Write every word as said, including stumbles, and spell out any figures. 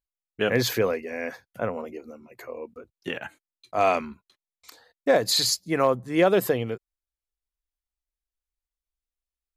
Yep. I just feel like, eh, I don't want to give them my code, but yeah. Um, yeah, it's just, you know, the other thing that